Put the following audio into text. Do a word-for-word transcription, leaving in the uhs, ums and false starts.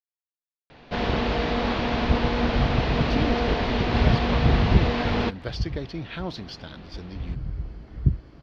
The team is dedicating the best part of the year now to investigating housing standards in the U K.